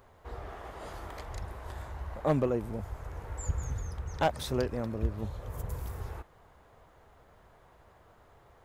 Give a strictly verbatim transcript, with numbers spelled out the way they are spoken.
Unbelievable. Absolutely unbelievable.